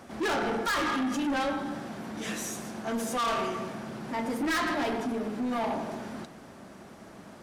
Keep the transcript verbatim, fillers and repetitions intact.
You're fighting, Gino. Yes, I'm sorry. That is not like you. No.